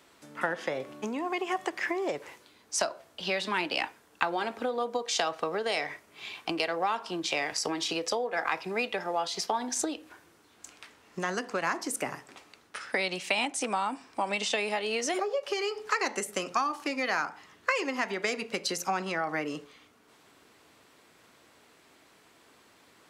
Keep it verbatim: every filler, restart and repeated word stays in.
Perfect. And you already have the crib. So here's my idea. I want to put a little bookshelf over there and get a rocking chair so when she gets older, I can read to her while she's falling asleep. Now look what I just got. Pretty fancy, Mom. Want me to show you how to use it? Are you kidding? I got this thing all figured out. I even have your baby pictures on here already.